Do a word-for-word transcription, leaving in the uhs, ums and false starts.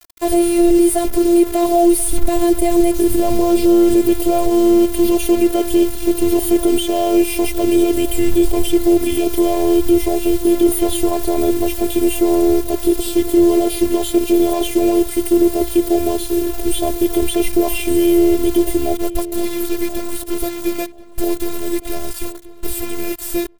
Les impôts de mes parents aussi par internet. Deviens moi je les déclare euh, toujours sur du papier. J'ai toujours fait comme ça et je change pas mes habitudes. Tant que c'est pas obligatoire euh, de changer et de le faire sur internet, moi je continue sur le papier. C'est que voilà, je suis dans cette génération et puis que le papier pour moi c'est plus simple et comme ça je peux archiver euh, mes documents. Vous avez bien plus besoin de mettre pour retourner la déclaration.